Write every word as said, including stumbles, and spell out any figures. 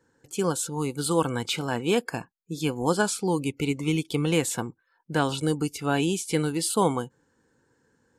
обратила свой взор на человека, его заслуги перед великим лесом должны быть воистину весомы.